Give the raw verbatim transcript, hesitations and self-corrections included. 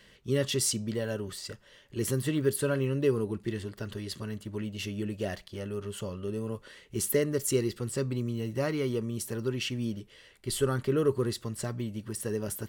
inaccessibili alla Russia. Le sanzioni personali non devono colpire soltanto gli esponenti politici e gli oligarchi e al loro soldo, devono estendersi ai responsabili militari e agli amministratori civili, che sono anche loro corresponsabili di questa devastazione